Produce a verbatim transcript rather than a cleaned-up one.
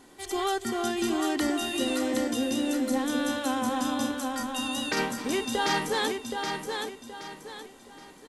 Squad for you to settle down. It doesn't, it doesn't, it doesn't.